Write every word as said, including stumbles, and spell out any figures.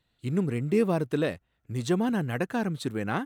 இன்னும் ரெண்டே வாரத்துல நிஜமா நான் நடக்க ஆரம்பிச்சிருவேனா?